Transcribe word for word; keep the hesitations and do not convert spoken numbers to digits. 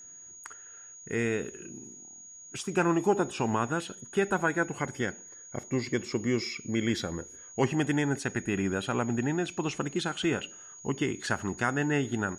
ε, στην κανονικότητα της ομάδας και τα βαριά του χαρτιά, αυτούς για τους οποίους μιλήσαμε. Όχι με την έννοια της επιτηρίδας, αλλά με την έννοια της ποδοσφαιρικής αξίας. Οκ, okay, ξαφνικά δεν έγιναν